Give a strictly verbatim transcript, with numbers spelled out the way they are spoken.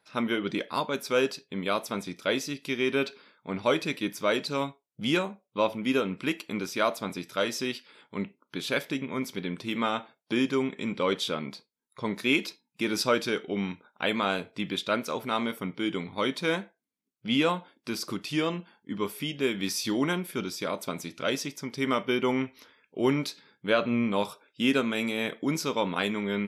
haben wir über die Arbeitswelt im Jahr zwanzig dreißig geredet und heute geht's weiter. Wir werfen wieder einen Blick in das Jahr zwanzig dreißig und beschäftigen uns mit dem Thema Bildung in Deutschland. Konkret geht es heute um einmal die Bestandsaufnahme von Bildung heute. Wir diskutieren über viele Visionen für das Jahr zwanzig dreißig zum Thema Bildung und werden noch jeder Menge unserer Meinungen